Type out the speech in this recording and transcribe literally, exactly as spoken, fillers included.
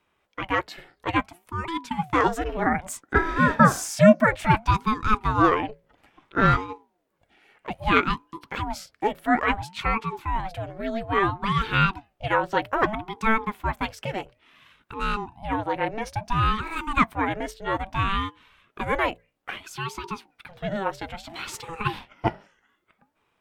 I got I got to forty-two thousand words. Super tricked at the, at the line. Um, yeah, I, I was at first, I was charging through. I was doing really well, way ahead. You know, I was like, oh, I'm gonna be done before Thanksgiving. And then, you know, like I missed a day. I made up for it. I missed another day. And then I, I seriously just completely lost interest in my story.